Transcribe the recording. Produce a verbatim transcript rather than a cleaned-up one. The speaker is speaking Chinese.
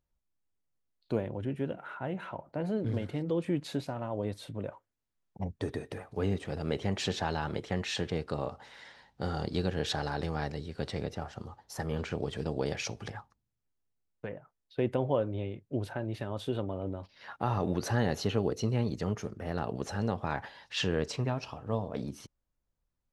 对，我就觉得还好，但是每嗯。天都去吃沙拉，我也吃不了。嗯，对对对，我也觉得每天吃沙拉，每天吃这个，呃，一个是沙拉，另外的一个这个叫什么三明治，我觉得我也受不了。对呀，所以等会儿你午餐你想要吃什么了呢？啊。午餐呀，其实我今天已经准备了，午餐的话是青椒炒肉以及。